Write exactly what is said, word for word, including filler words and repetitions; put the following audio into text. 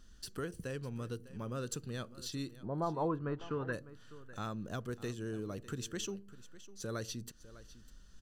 It's birthday. My mother, my mother took me out. She, my mom always made sure that um, our birthdays are like pretty special. So like she.